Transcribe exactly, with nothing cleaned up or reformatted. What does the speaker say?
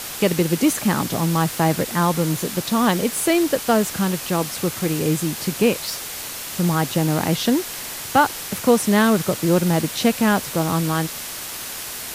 get a bit of a discount on my favourite albums at the time. It seemed that those kind of jobs were pretty easy to get for my generation. But, of course, now we've got the automated checkouts, we've got online